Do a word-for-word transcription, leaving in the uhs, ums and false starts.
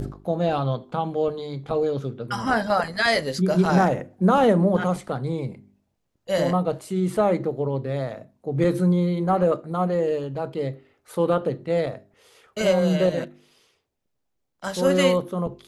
米、あの田んぼに田植えをする時あ、のはいはい。苗ですいか。いはい。苗苗もな確かにええ。こうなんか小さいところでこう別に苗、苗だけ育てて、えほんでえ。あ、それで、それをその